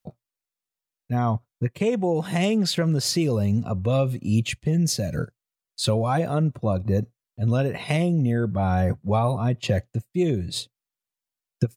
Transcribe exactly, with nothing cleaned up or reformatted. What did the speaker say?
Now, the cable hangs from the ceiling above each pin setter, so I unplugged it and let it hang nearby while I checked the fuse. The